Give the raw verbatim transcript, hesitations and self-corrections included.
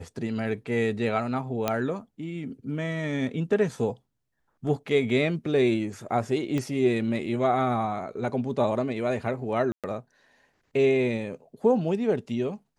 streamer que llegaron a jugarlo y me interesó. Busqué gameplays así y si me iba a la computadora me iba a dejar jugarlo, ¿verdad? Eh, juego muy divertido.